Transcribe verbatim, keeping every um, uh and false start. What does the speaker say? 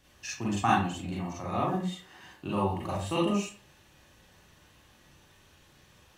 που είναι σπάνιο στην Κίνα, όπως καταλαβαίνεις, λόγω του καθεστώτος.